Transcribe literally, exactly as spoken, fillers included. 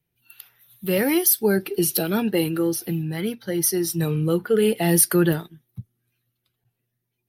Various work is done on bangles in many places known locally as Godam.